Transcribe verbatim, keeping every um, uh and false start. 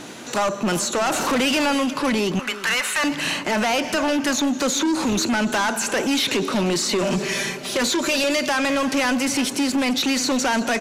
Trautmannsdorf, Kolleginnen und Kollegen, betreffend Erweiterung des Untersuchungsmandats der Ischgl-Kommission. Ich ersuche jene Damen und Herren, die sich diesem Entschließungsantrag